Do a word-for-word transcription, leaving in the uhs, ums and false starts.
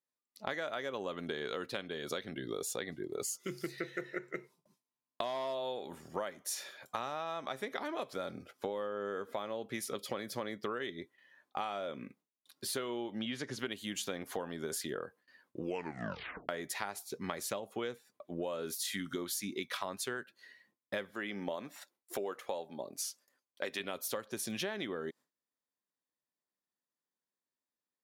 I got I got eleven days or ten days. I can do this. I can do this. All right. Um, I think I'm up then for final piece of twenty twenty-three. Um, so music has been a huge thing for me this year. One of them I tasked myself with was to go see a concert every month for twelve months. I did not start this in January.